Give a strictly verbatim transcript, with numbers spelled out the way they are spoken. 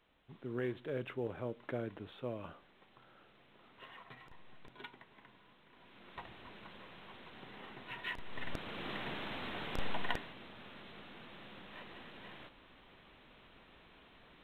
The raised edge will help guide the saw.